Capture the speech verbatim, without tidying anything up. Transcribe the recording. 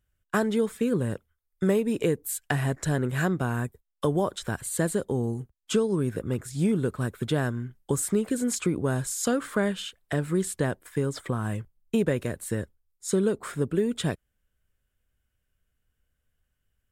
And you'll feel it. Maybe it's a head-turning handbag, a watch that says it all, jewelry that makes you look like the gem, or sneakers and streetwear so fresh every step feels fly. eBay gets it. So look for the blue check.